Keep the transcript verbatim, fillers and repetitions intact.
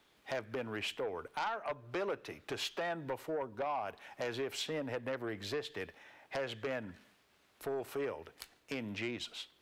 have been restored. Our ability to stand before God as if sin had never existed has been fulfilled in Jesus.